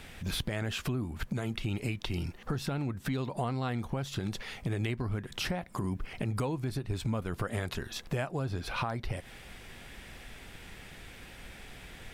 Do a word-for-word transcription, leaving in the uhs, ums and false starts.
The Spanish flu, nineteen eighteen. Her son would field online questions in a neighborhood chat group and go visit his mother for answers. That was as high-tech.